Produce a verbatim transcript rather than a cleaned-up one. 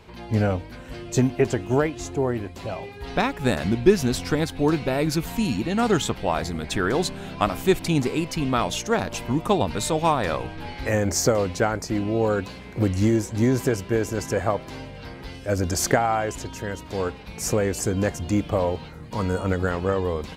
You know, it's, an, it's a great story to tell. Back then, the business transported bags of feed and other supplies and materials on a fifteen to eighteen mile stretch through Columbus, Ohio. And so John T. Ward would use, use this business to help as a disguise to transport slaves to the next depot on the Underground Railroad.